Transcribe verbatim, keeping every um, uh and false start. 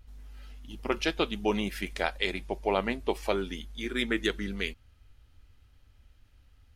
Il progetto di bonifica e ripopolamento fallì irrimediabilmente.